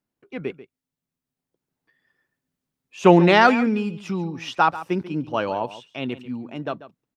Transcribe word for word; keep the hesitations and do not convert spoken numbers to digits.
your baby. So now you need to stop thinking playoffs, and if you end up